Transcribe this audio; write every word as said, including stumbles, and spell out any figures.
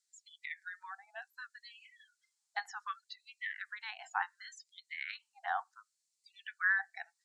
speak every morning at seven a.m. And so if I'm doing that every day, if I miss one day, you know, if I'm going to work and